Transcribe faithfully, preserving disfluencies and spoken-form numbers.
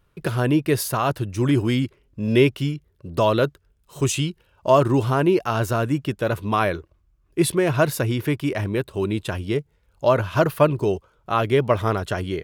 کہانی کے ساتھ جڑی ہوئی نیکی، دولت، خوشی اور روحانی آزادی کی طرف مائل، اس میں ہر صحیفے کی اہمیت ہونی چاہیے اور ہر فن کو آگے بڑھانا چاہیے۔